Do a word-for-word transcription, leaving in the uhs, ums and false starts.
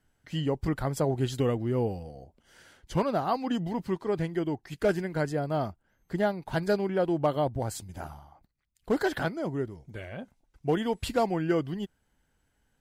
귀 옆을 감싸고 계시더라고요. 저는 아무리 무릎을 끌어당겨도 귀까지는 가지 않아 그냥 관자놀이라도 막아보았습니다. 거기까지 갔네요, 그래도. 네. 머리로 피가 몰려 눈이